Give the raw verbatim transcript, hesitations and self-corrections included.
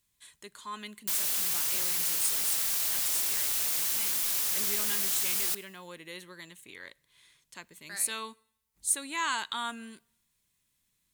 The common conception about aliens is listen, that's a scary fucking thing. Like, we don't understand it, we don't know what it is, we're gonna fear it, type of thing. Right. So, so yeah, um,